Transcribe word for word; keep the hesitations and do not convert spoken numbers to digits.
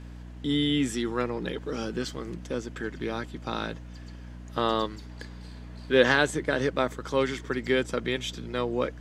easy rental neighborhood. This one does appear to be occupied. Um, that has it got hit by foreclosures pretty good, so I'd be interested to know what